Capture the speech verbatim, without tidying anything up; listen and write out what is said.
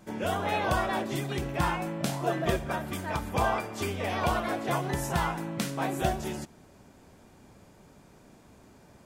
Não é hora de brincar, comer pra ficar forte, é hora de almoçar. Mas antes